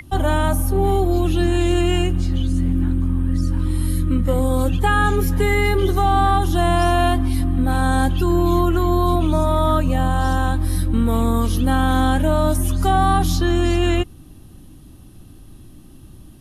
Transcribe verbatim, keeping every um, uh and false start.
Służyć, bo tam w tym dworze, matulu moja, można rozkoszyć.